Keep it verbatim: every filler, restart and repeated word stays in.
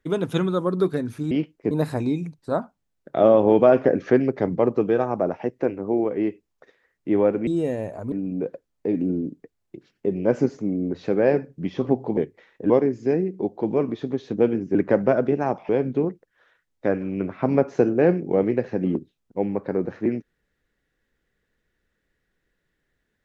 يبقى الفيلم ده برضو كان فيه فيه مينا خليل صح؟ اه هو بقى ك- الفيلم كان برضه بيلعب على حتة ان هو ايه، يوري في آه، أمير. ال... ال... الناس الس- الشباب بيشوفوا الكبار الكبار ازاي، والكبار بيشوفوا الشباب ازاي. اللي كان بقى بيلعب شباب دول كان محمد سلام وأمينة خليل. هم كانوا داخلين